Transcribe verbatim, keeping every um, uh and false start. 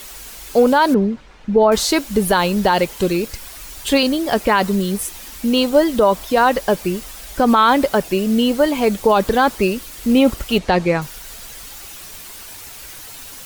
ਉਹਨਾਂ ਨੂੰ ਵਾਰਸ਼ਿਪ design directorate, training academies, naval dockyard ਅਤੇ ਕਮਾਂਡ ਅਤੇ ਨੇਵਲ ਹੈੱਡਕੁਆਰਟਰਾਂ 'ਤੇ ਨਿਯੁਕਤ ਕੀਤਾ ਗਿਆ।